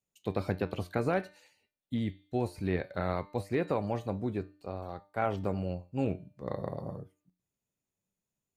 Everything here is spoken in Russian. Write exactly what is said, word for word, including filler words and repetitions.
что-то хотят рассказать, и после, после этого можно будет каждому, ну,